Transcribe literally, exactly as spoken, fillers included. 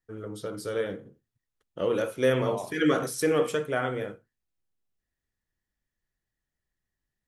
المسلسلات او الافلام او اه. السينما السينما بشكل عام يعني.